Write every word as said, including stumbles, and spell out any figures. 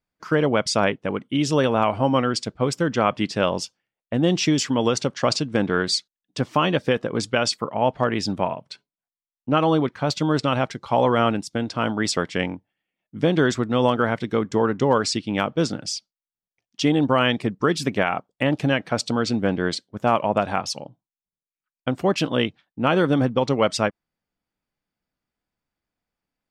create a website that would easily allow homeowners to post their job details and then choose from a list of trusted vendors to find a fit that was best for all parties involved. Not only would customers not have to call around and spend time researching, vendors would no longer have to go door to door seeking out business. Gene and Brian could bridge the gap and connect customers and vendors without all that hassle. Unfortunately, neither of them had built a website